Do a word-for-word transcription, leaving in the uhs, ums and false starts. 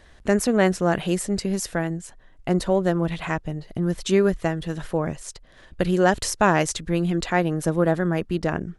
Then Sir Launcelot hastened to his friends, and told them what had happened, and withdrew with them to the forest. But he left spies to bring him tidings of whatever might be done.